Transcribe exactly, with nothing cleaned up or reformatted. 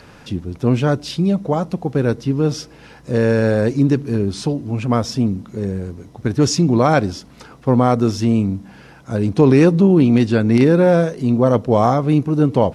Então já tinha quatro cooperativas, é, inde, é, sol, vamos chamar assim, é, cooperativas singulares, formadas em, em Toledo, em Medianeira, em Guarapuava e em Prudentópolis.